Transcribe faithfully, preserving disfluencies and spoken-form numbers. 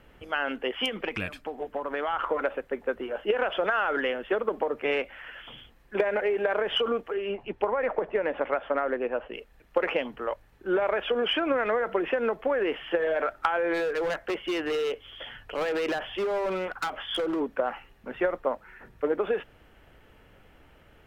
siempre queda claro. un poco por debajo de las expectativas. Y es razonable, ¿no es cierto? Porque la, la resolu- y, y por varias cuestiones es razonable que es así. Por ejemplo, la resolución de una novela policial no puede ser al, una especie de revelación absoluta, ¿no es cierto? Porque entonces